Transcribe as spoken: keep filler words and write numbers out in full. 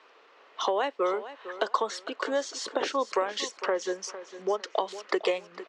However, a conspicuous special branch's presence won't off the game.